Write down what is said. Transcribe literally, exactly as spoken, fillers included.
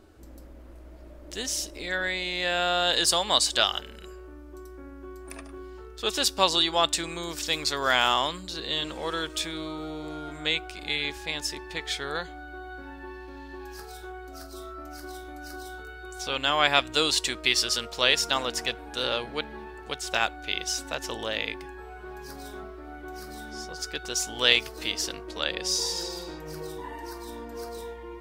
This area is almost done. So with this puzzle, you want to move things around in order to make a fancy picture. So now I have those two pieces in place. Now let's get the... what? What's that piece? That's a leg. So let's get this leg piece in place.